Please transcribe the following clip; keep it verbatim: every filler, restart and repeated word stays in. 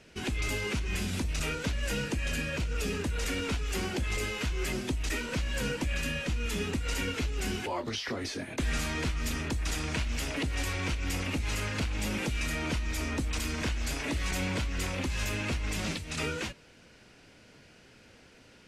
Barbra Streisand.